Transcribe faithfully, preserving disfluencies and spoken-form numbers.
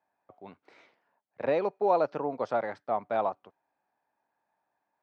kun reilu puolet runkosarjasta on pelattu.